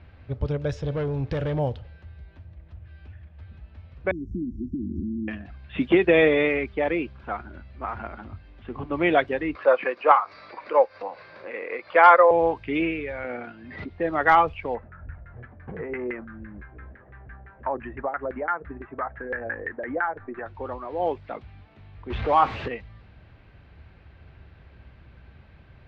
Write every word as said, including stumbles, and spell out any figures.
che potrebbe essere poi un terremoto. Beh, sì, sì. Si chiede chiarezza, ma secondo me la chiarezza c'è già, purtroppo. È chiaro che eh, il sistema calcio, eh, oggi si parla di arbitri, si parte dagli arbitri ancora una volta, questo asse